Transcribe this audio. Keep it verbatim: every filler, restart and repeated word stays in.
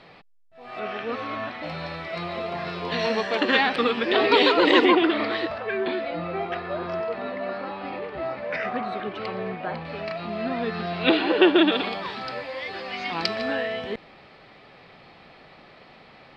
En fait, j'aurais dû prendre une batte. Non, vas-y. Ça arrive.